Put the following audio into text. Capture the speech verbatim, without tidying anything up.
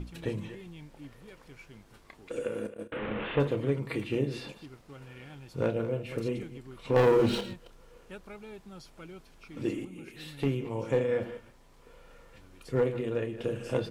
thing. Uh, set of linkages that eventually close the steam or air regulator as